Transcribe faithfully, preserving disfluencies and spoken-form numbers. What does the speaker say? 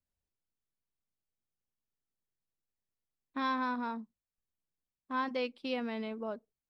हाँ हाँ हाँ। हाँ देखी है मैंने बहुत।